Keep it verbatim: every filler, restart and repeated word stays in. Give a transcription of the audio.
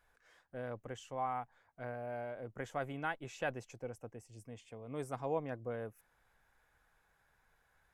е, прийшла, е, прийшла війна і ще десь чотириста тисяч знищили. Ну і загалом, якби...